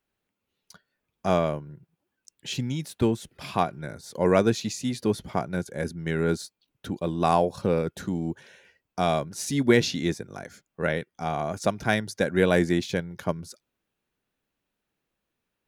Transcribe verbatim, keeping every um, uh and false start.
um she needs those partners, or rather she sees those partners as mirrors to allow her to um see where she is in life, right? Uh sometimes that realization comes